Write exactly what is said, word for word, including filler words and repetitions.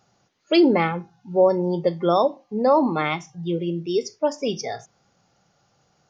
Freeman wore neither glove nor mask during these procedures.